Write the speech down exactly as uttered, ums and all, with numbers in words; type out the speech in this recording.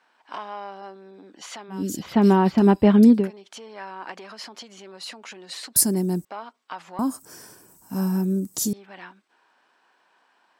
Ça m'a, ça m'a permis de connecter à, à des ressentis, des émotions que je ne soupçonnais même pas avoir, euh, qui, voilà,